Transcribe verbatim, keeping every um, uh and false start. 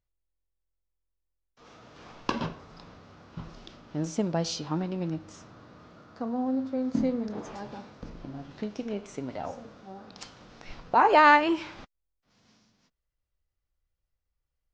Yanzu sai bashi how many minutes? Kamar wani twenty minutes haka. twenty minutes sai mu dawo. Bye.